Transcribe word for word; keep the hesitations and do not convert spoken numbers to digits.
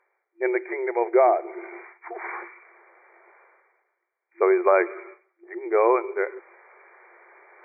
in the kingdom of God. Whew. So he's like, you can go, and